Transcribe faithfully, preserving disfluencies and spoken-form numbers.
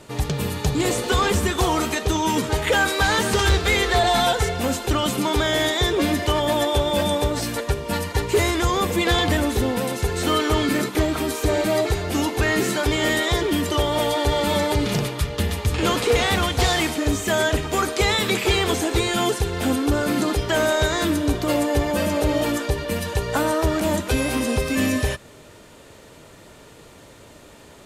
Y estoy seguro que tú jamás olvidarás nuestros momentos. En un final de los dos, solo un reflejo será tu pensamiento. No quiero ya ni pensar por qué dijimos adiós amando tanto. Ahora quiero de ti.